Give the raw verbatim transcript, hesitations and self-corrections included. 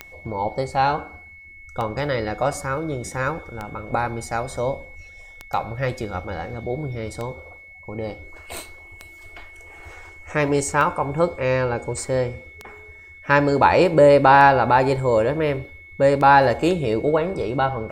một tới sáu. Còn cái này là có sáu nhân sáu là bằng ba mươi sáu số. Cộng hai trường hợp này lại là bốn mươi hai số. Câu D. hai mươi sáu công thức A là câu C. hai mươi bảy B ba là ba dây thừa đó mấy em. B ba là ký hiệu của quán chỉ ba phần